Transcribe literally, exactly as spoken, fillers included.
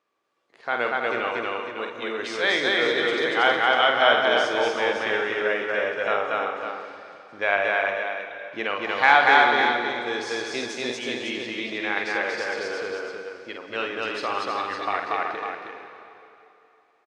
kind of, kind of you know, you know, what you were saying is interesting. I've, I've had this old man theory, right, that, um, that, you know, you know having this instant, easy, convenient access to, you know, millions of songs in your pocket